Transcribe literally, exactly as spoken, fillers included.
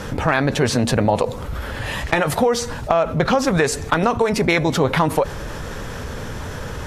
parameters into the model. And of course, uh, because of this, I'm not going to be able to account for